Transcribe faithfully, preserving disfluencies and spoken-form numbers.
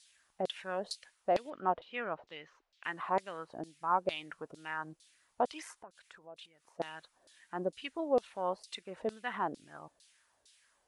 At first they would not hear of this, and haggled and bargained with the man, but he stuck to what he had said, and the people were forced to give him the hand-mill.